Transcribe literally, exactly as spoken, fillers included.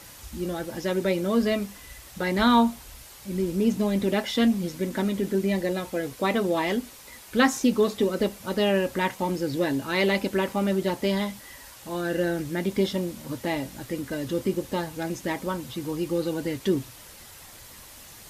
you know, as everybody knows him by now, he needs no introduction. He's been coming to Dil Diyan Gallan for quite a while. Plus he goes to other other platforms as well. I L I के platform में भी जाते हैं और meditation होता है. I think uh, Jyoti Gupta runs that one. She go he goes over there too.